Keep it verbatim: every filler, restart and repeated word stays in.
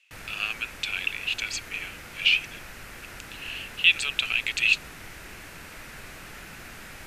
Amenteilig das Meer erschienen. Jeden Sonntag ein Gedicht.